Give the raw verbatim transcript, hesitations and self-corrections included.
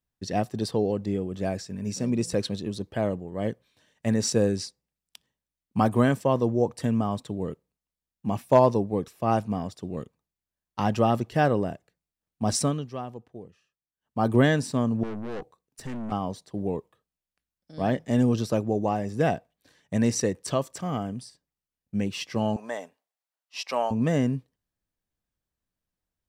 after this whole ordeal with Jackson, and he sent me this text message. It was a parable, right? And it says, my grandfather walked ten miles to work. My father worked five miles to work. I drive a Cadillac. My son will drive a Porsche. My grandson will walk ten miles to work, mm. right? And it was just like, well, why is that? And they said, tough times make strong men. Strong men